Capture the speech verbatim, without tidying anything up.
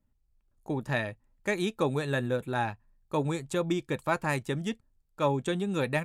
Cụ thể, các ý cầu nguyện lần lượt là cầu nguyện cho bi kịch phá thai chấm dứt, cầu cho những người đang